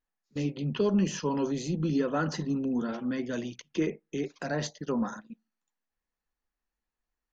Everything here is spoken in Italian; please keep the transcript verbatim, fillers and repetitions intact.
Nei dintorni sono visibili avanzi di mura megalitiche e resti romani.